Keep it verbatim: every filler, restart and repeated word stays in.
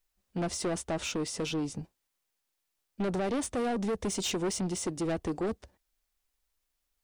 на всю оставшуюся жизнь. На дворе стоял две тысячи восемьдесят девятый год,